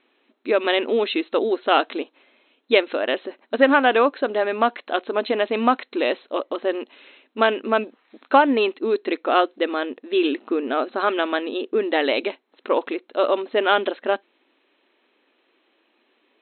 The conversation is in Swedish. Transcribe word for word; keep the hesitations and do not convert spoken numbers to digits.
gör man en oschysst och osaklig jämförelse. Och sen handlar det också om det här med makt, alltså man känner sig maktlös och, och sen man, man kan inte uttrycka allt det man vill kunna och så hamnar man i underläge språkligt. Och om sen andra skrattar